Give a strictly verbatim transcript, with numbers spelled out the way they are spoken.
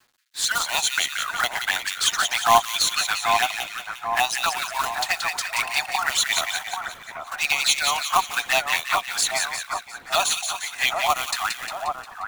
Service Maker recommends stripping off the specific as though it were intended to make a water scout, putting a stone up the neck of the scout, thus forming a watertight.